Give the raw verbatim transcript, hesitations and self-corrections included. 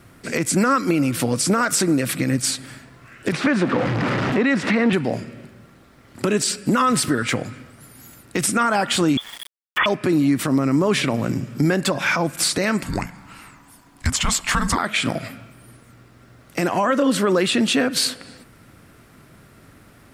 It's not meaningful. It's not significant. It's, it's physical. It is tangible. But it's non-spiritual. It's not actually helping you from an emotional and mental health standpoint. It's just transactional. And are those relationships